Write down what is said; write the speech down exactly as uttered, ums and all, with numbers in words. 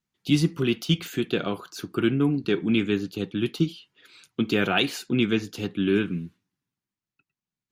Diese Politik führte auch zur Gründung der Universität Lüttich und der Reichsuniversität Löwen.